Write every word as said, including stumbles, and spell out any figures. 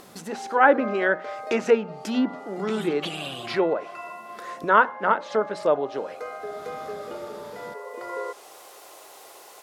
he's describing here is a deep-rooted joy, not, not surface-level joy.